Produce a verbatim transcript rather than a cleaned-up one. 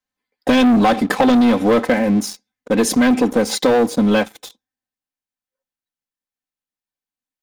Then, like a colony of worker ants, they dismantled their stalls and left.